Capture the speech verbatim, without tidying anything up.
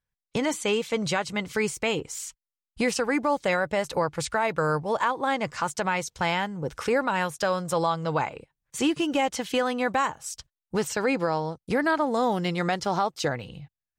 in a safe and judgment-free space. Your Cerebral therapist or prescriber will outline a customized plan with clear milestones along the way, so you can get to feeling your best. With Cerebral, you're not alone in your mental health journey.